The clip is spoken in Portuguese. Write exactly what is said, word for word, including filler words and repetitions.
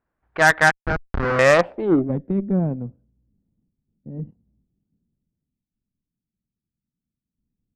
Que a caixa é, filho, vai pegando. É.